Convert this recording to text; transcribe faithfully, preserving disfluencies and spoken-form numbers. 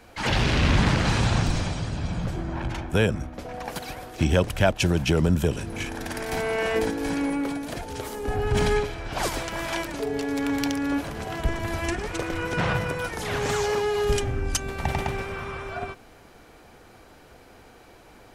Then, he helped capture a German village.